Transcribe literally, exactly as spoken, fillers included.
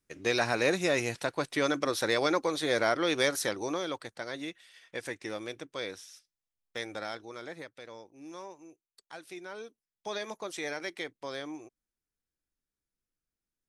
de las alergias y estas cuestiones, pero sería bueno considerarlo y ver si alguno de los que están allí efectivamente pues tendrá alguna alergia, pero no, mm, al final podemos considerar de que podemos,